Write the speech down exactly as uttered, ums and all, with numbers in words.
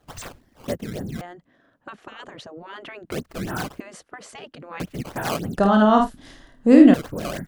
Yet the young man, a father's a wandering good-for-naught who's forsaken wife and child and gone off, who knows where.